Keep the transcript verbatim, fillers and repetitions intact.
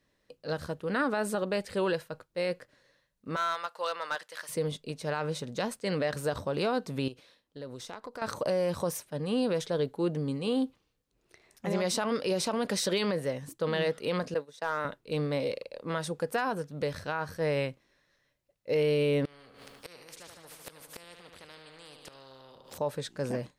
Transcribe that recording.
לחתונה, ואז הרבה התחילו לפקפק מה, מה קורה עם המערכת יחסים שלה ושל ג'סטין, ואיך זה יכול להיות, והיא לבושה כל כך אה, חושפני, ויש לה ריקוד מיני, אז הם ישר, ישר מקשרים את זה, זאת אומרת, אם את לבושה עם אה, משהו קצר, אז את בהכרח, אה, אה, יש לך מופקרת מבחינה מינית, או חופש כזה.